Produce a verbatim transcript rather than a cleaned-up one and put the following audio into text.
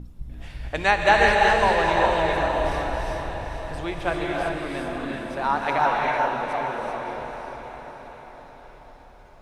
And that, that doesn't fall anyone else. Because we try to be Superman and say, I, I got it, I got it.